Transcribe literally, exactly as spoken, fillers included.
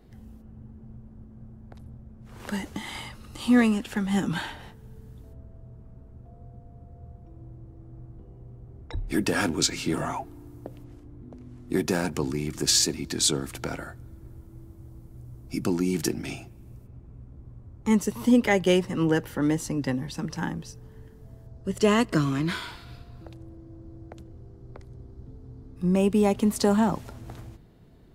But hearing it from him... Your dad was a hero. Your dad believed the city deserved better. He believed in me. And to think I gave him lip for missing dinner sometimes. With Dad gone... maybe I can still help.